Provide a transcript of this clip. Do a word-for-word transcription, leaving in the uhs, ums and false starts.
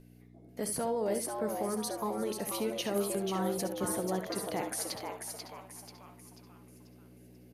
The soloist performs only a few chosen lines of the selected text.